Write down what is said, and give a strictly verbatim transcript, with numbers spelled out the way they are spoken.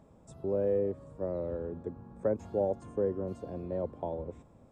Display for the French Waltz fragrance and nail polish.